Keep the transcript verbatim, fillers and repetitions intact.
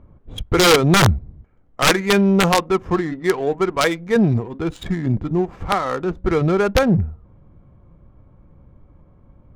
sprøne. Elgen hadde flyget over veigen, og det synte noe fæle sprøner etter den.